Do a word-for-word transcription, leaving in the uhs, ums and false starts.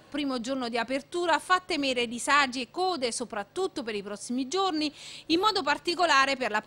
Primo giorno di apertura fa temere disagi e code soprattutto per i prossimi giorni, in modo particolare per la